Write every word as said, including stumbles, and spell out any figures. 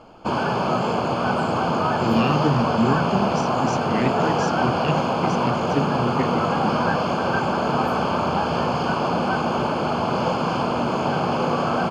Wir haben montags bis freitags von acht bis achtzehn Uhr geöffnet.